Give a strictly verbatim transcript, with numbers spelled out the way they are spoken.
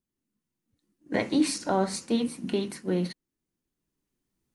The East or State Gateway